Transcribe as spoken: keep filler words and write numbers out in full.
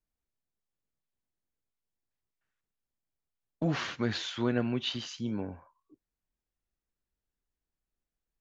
Uf, me suena muchísimo.